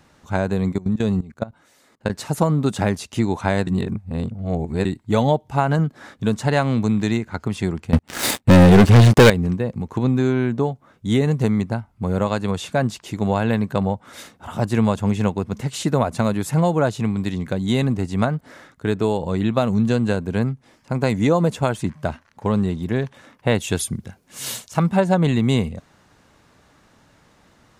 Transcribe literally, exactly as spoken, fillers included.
가야 되는 게 운전이니까 차선도 잘 지키고 가야 되니, 어, 왜 영업하는 이런 차량분들이 가끔씩 이렇게, 네, 이렇게 하실 때가 있는데, 뭐 그분들도 이해는 됩니다. 뭐 여러 가지 뭐 시간 지키고 뭐 하려니까 뭐 여러 가지로 뭐 정신없고, 뭐 택시도 마찬가지로 생업을 하시는 분들이니까 이해는 되지만 그래도 일반 운전자들은 상당히 위험에 처할 수 있다. 그런 얘기를 해 주셨습니다. 삼팔삼일 님이